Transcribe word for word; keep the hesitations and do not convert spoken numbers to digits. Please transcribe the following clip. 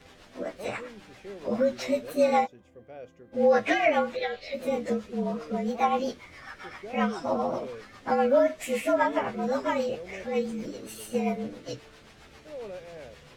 我这样，我会推荐，我个人比较推荐德国和意大利。然后，呃，如果只是玩法国的话，也可以先